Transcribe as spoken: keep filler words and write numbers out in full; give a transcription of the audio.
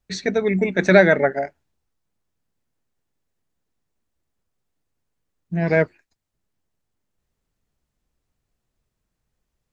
इसके तो बिल्कुल कचरा कर रखा है।